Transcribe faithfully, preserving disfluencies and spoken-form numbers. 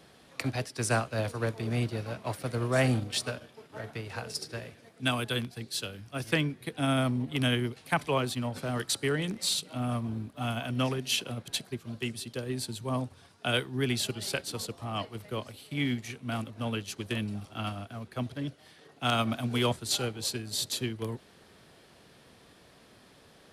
competitors out there for Red Bee Media that offer the range that Red Bee has today? No, I don't think so. I think, um, you know, capitalising off our experience um, uh, and knowledge, uh, particularly from the B B C days as well, uh, really sort of sets us apart. We've got a huge amount of knowledge within uh, our company, um, and we offer services to... Well,